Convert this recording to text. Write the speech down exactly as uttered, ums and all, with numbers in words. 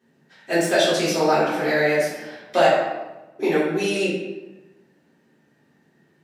and specialties in a lot of different areas. But, you know, we